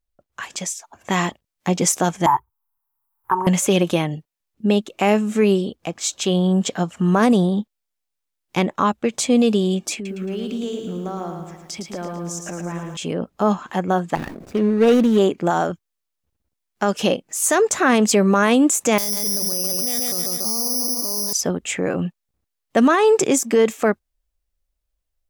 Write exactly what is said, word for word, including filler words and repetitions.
I just love that. I just love that. I'm going to say it again. Make every exchange of money an opportunity to radiate love to those around you. Oh, I love that. To radiate love. Okay, sometimes your mind stands in the way of miracles. Oh, so true. The mind is good for